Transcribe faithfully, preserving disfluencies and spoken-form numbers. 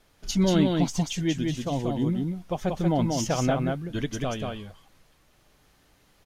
Le bâtiment est constitué de différents volumes, parfaitement discernables de l'extérieur.